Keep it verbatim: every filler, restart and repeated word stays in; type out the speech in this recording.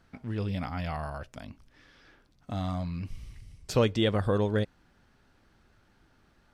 really an I R R thing. Um, so, like, do you have a hurdle rate?